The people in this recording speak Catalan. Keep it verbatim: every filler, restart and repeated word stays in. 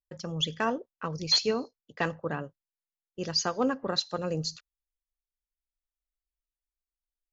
musical, audició i cant coral, i la segona correspon a l'instrument.